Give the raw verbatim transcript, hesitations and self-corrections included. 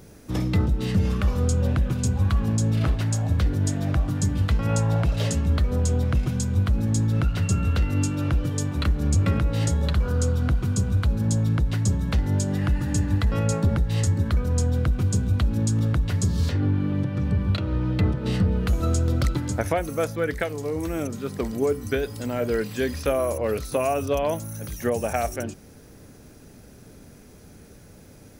I find the best way to cut aluminum is just a wood bit in either a jigsaw or a sawzall. I just drilled a half inch